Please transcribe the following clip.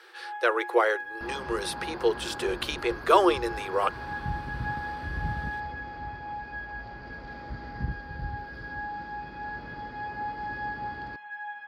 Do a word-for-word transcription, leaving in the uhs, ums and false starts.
that required numerous people just to keep him going in the rock.